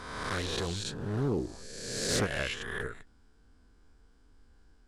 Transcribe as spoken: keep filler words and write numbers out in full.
I don't know. Faster.